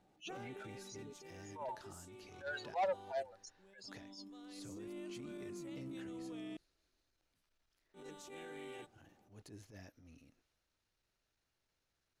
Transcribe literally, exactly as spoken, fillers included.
increases and concave There's down. a lot of violence. Okay, so if G is increasing, right, what does that mean?